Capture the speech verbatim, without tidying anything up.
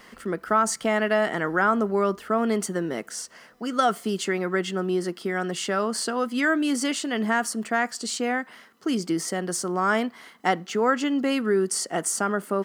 from across Canada and around the world thrown into the mix. We love featuring original music here on the show, so if you're a musician and have some tracks to share, please do send us a line at georgian bay roots at summerfolk